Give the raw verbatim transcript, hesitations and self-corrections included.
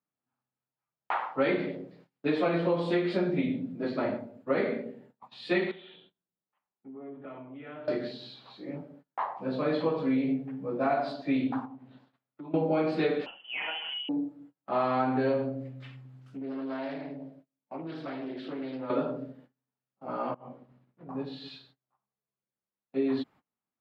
right? This one is for six and three, this line, right? six will come here, six, see? This one is for three, well that's three. Two more points left, and uh, line on this line, next one rather. Uh, this is